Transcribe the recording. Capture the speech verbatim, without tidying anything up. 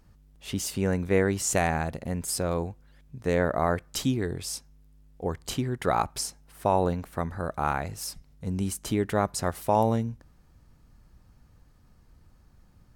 She's feeling very sad, and so there are tears or teardrops falling from her eyes. And these teardrops are falling